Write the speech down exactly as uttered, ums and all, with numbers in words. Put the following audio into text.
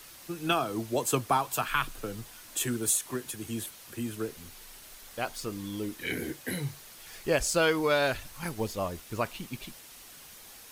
know what's about to happen to the script that he's he's written. Absolutely. Yeah. So uh, where was I? Because I keep you keep